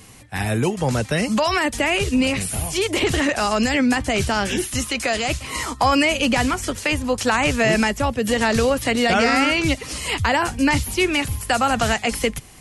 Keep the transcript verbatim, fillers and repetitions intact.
Allô, bon matin. Bon matin, merci d'être... On a un matin tard ici, c'est correct. On est également sur Facebook Live. Oui. Euh, Mathieu, on peut dire allô, salut la allô. gang. Alors, Mathieu, merci d'abord d'avoir accepté